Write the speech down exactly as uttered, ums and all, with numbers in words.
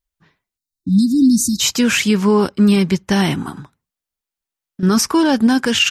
невольно сочтешь его необитаемым. Но скоро, однако ж,